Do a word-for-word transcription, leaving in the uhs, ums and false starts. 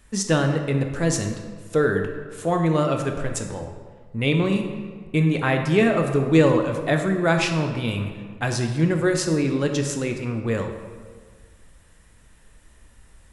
is done in the present, third, formula of the principle, namely, in the idea of the will of every rational being as a universally legislating will.